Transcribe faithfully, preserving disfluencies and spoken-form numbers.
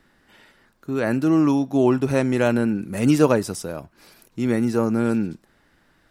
그 앤드루 루그 올드햄이라는 매니저가 있었어요. 이 매니저는